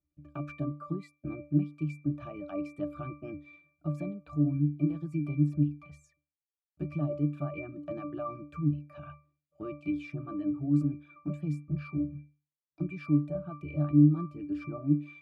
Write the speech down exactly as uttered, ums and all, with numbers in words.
Abstand größten und mächtigsten Teilreichs der Franken, auf seinem Thron in der Residenz Metis. Bekleidet war er mit einer blauen Tunika, rötlich schimmernden Hosen und festen Schuhen. Um die Schulter hatte er einen Mantel geschlungen,